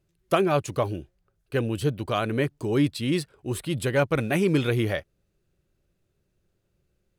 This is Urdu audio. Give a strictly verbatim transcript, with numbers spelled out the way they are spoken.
تنگ آ چکا ہوں کہ مجھے دکان میں کوئی چیز اس کی جگہ پر نہیں مل رہی ہے۔